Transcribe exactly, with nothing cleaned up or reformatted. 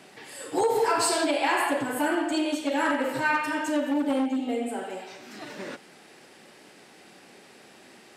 Ruft auch schon der erste Passant, den ich gerade gefragt hatte, wo denn die Mensa wäre.